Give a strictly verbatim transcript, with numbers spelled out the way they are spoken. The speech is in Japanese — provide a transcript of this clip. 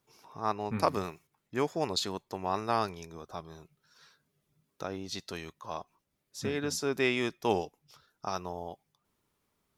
あの、うん。多分、両方の仕事もアンラーニングは多分大事というか、うんうん。セールスで言うと、あの